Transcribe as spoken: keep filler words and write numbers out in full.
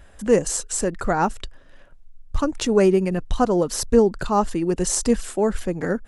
"This," said Kraft, punctuating in a puddle of spilled coffee with a stiff forefinger,